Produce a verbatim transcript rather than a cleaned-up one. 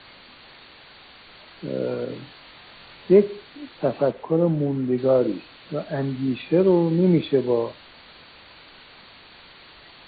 یک تفکر موندگاری و اندیشه رو نمیشه با